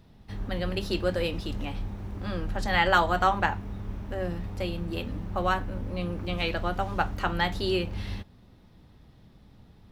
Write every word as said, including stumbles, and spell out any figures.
มันก็ไม่ได้คิดว่าตัวเองผิดไงอืมเพราะฉะนั้นเราก็ต้องแบบเออใจเย็นๆเพราะว่ายังยังไงเราก็ต้องแบบทำหน้าที่